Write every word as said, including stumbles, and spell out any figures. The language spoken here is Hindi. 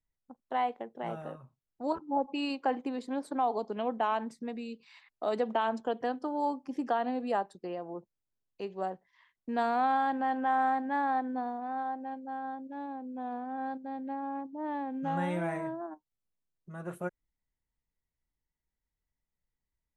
ट्राई कर ट्राई कर। हाँ। वो बहुत ही कल्टीवेशन में सुना होगा तूने, वो डांस में भी अ, जब डांस करते हैं तो वो किसी गाने में भी आ चुके हैं वो एक बार। ना ना ना ना ना ना ना ना ना ना ना ना नहीं भाई, ना। मैं तो फर्स्ट